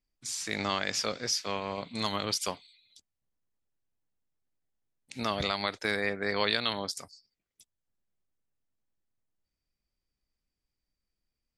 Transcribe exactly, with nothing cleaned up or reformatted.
Sí, no, eso, eso no me gustó. No, la muerte de, de Goyo no me gustó.